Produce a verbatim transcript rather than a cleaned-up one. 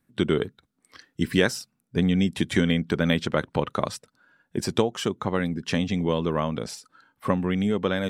to do it? If yes, then you need to tune in to the NaturePact podcast. It's a talk show covering the changing world around us, from renewable energy